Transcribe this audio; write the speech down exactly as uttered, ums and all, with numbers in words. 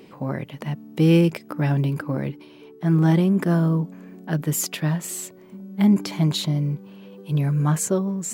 cord, that big grounding cord, and letting go of the stress and tension in your muscles